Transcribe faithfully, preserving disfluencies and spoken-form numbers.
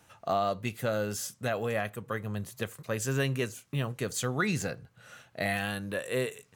uh, because that way I could bring him into different places and gives, you know, gives her reason. And it,